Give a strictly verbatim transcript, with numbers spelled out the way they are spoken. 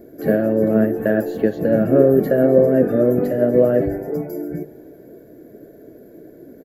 Hotel life, that's just a hotel life, hotel life.